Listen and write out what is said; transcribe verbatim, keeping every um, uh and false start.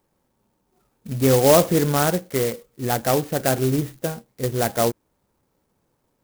Llegó a afirmar que "la causa carlista es la causa